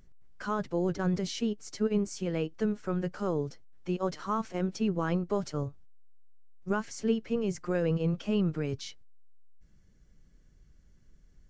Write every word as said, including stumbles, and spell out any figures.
cardboard undersheets to insulate them from the cold, the odd half-empty wine bottle. Rough sleeping is growing in Cambridge.